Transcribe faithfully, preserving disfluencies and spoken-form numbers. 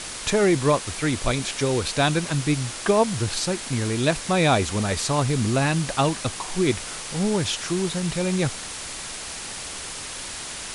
Terry brought the three pints Joe was standing, and begob the sight nearly left my eyes when I saw him land out a quid. Oh, as true as I'm telling you.